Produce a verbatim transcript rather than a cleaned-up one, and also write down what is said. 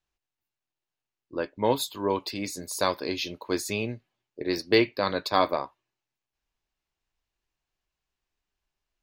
Like most rotis in South Asian cuisine, it is baked on a tawa.